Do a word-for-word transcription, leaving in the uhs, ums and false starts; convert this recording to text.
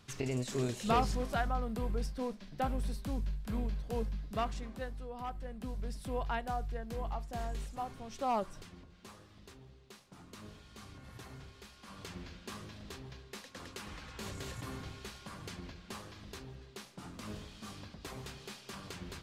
Für den Schulpflicht. Markus einmal und du bist tot, dann hustest du blutrot. Marc schenkt denn so hart, denn du bist so einer, der nur auf sein Smartphone starrt.